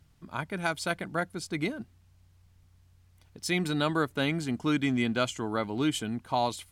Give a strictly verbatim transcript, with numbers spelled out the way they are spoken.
I could have second breakfast again. It seems a number of things, including the Industrial Revolution, caused